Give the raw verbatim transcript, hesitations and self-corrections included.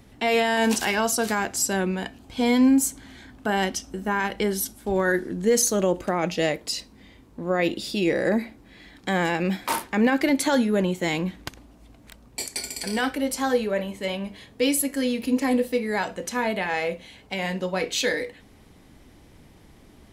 And I also got some pins, but that is for this little project right here. Um, I'm not going to tell you anything. I'm not going to tell you anything. Basically, you can kind of figure out the tie-dye and the white shirt.